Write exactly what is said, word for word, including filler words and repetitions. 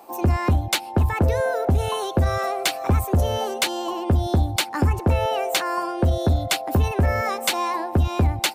tonight. If I do pick up, I got some gin in me, a hundred bands on me. I'm feeling myself, yeah.